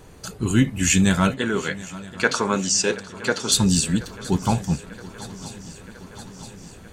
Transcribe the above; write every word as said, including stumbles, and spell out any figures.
Rue du Général Helleret, quatre-vingt-dix-sept, quatre cent dix-huit au Tampon